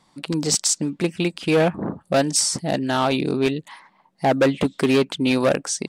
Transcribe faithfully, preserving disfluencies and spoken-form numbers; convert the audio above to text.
You can just simply click here once, and now you will able to create new worksheet.